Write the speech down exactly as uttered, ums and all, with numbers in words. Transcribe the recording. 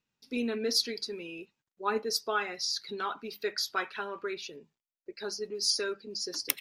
been a mystery to me why this bias cannot be fixed by calibration, because it is so consistent.